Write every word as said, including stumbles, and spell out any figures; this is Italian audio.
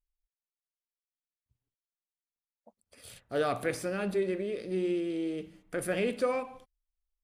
Allora, personaggio di, di- preferito?